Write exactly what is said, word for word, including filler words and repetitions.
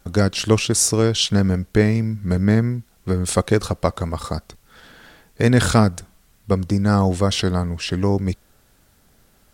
אגד שלוש עשרה, שני מ"פים, מ"מ ומפקד חפ"ק המח"ט. אין אחד במדינה האהובה שלנו שלא מכיר